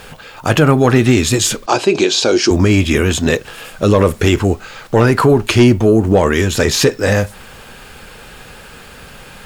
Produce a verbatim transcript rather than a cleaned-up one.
I don't know what it is. It's I think it's social media, isn't it? A lot of people, what are they called? Keyboard warriors. They sit there